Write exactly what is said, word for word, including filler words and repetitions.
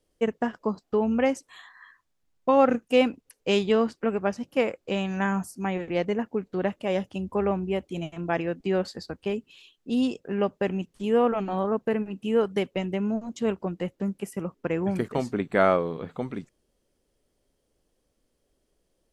ciertas costumbres porque ellos, lo que pasa es que en las mayorías de las culturas que hay aquí en Colombia tienen varios dioses, ¿ok? Y lo permitido o lo no lo permitido depende mucho del contexto en que se los Es que es preguntes. complicado, es complicado.